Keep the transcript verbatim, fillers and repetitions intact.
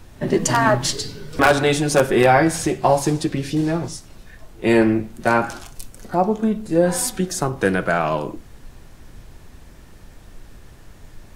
and detached. Imaginations of A I all seem to be females, and that probably does speak something about